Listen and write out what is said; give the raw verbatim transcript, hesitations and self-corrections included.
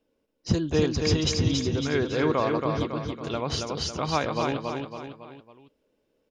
Sel teel saaks Eesti liikuda mööda euroala põhimõtetele vastavast raha- ja valuutaunioni.